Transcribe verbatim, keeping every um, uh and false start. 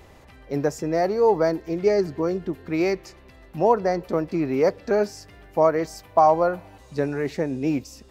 In the scenario when India is going to create more than twenty reactors for its power generation needs.